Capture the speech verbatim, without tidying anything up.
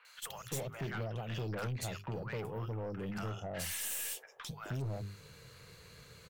Stort set hver gang du laver en karakter på, ikke, hvor længe det har.